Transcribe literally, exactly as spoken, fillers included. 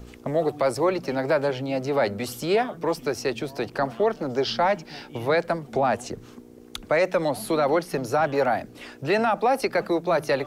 могут позволить иногда даже не одевать бюстье, просто себя чувствовать комфортно, дышать в этом платье. Поэтому с удовольствием забираем. Длина платья, как и у платья